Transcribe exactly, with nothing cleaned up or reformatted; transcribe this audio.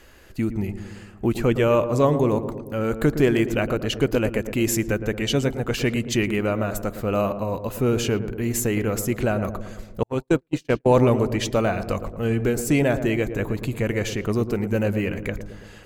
jutni. Úgyhogy az angolok kötéllétrákat és köteleket készítettek, és ezeknek a segítségével másztak fel a, a, a felsőbb részeire a sziklának, ahol több kisebb barlangot is találtak, amiben szénát égettek, hogy kikergessék az ottani denevéreket.